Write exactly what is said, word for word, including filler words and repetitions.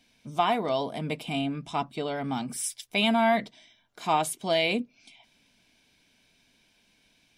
viral and became popular amongst fan art, cosplay,